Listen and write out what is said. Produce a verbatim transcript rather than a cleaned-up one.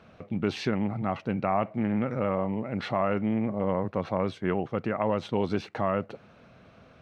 ein bisschen nach den Daten äh, entscheiden. Äh, das heißt, wie hoch wird die Arbeitslosigkeit,